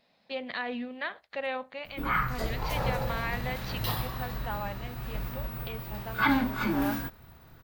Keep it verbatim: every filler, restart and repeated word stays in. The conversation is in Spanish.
Bien, hay una, creo que en español se llama La chica que saltaba en el tiempo. Esa también me gustaba.